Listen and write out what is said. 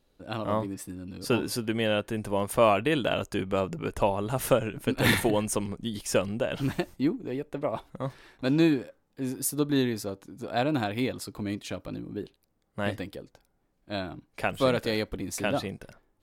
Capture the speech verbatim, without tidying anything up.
Han har ja. bindningstiden nu. Så, så du menar att det inte var en fördel där att du behövde betala för, för telefon som gick sönder? Nej, jo, det är jättebra. Ja. Men nu, så då blir det ju så att är den här hel så kommer jag inte köpa en ny mobil. Nej. Helt enkelt. Uh, Kanske för inte. Att jag är på din sida. Kanske inte.